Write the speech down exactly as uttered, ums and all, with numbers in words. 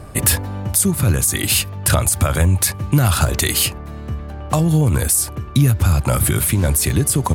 Zuverlässig, transparent, nachhaltig. Aurones, Ihr Partner für finanzielle Zukunft.